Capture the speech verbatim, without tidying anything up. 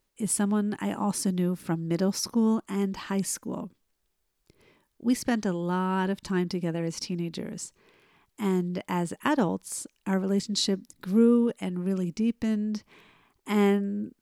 is someone I also knew from middle school and high school. We spent a lot of time together as teenagers, and as adults, our relationship grew and really deepened, and